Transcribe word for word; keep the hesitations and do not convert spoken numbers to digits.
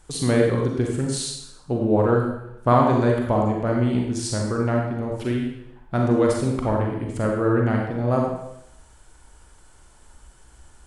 was made of the difference of water found in Lake Bali by me in December nineteen oh three and the Western Party in February nineteen eleven.